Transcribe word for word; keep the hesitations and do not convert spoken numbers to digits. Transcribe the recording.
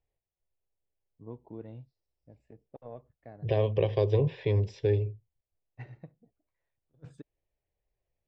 Loucura, hein? Ia ser top, cara. Dava pra fazer um filme disso aí.